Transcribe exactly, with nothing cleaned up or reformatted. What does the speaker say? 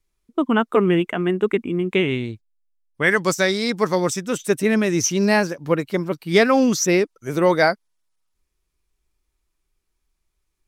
Personas con medicamento que tienen que... Bueno, pues ahí, por favorcito, usted tiene medicinas, por ejemplo, que ya no use de droga,